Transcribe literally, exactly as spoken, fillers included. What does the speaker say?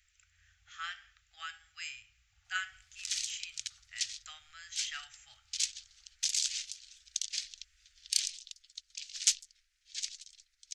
Han Guangwei, Tan Kim Ching, and Thomas Shelford.